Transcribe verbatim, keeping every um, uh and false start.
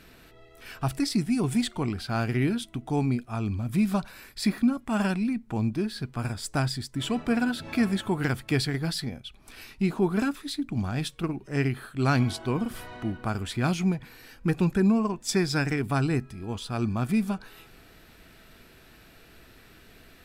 Αυτές οι δύο δύσκολες άριες του κόμι Αλμαβίβα συχνά παραλείπονται σε παραστάσεις της όπερας και δισκογραφικές εργασίες. Η ηχογράφηση του μαέστρου Έριχ Λάινστορφ που παρουσιάζουμε με τον τενόρο Τσέζαρε Βαλέτη ως Αλμαβίβα